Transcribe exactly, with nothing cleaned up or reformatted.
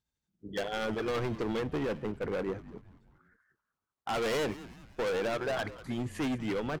Ya de los instrumentos ya te encargarías tú. A ver, poder hablar quince idiomas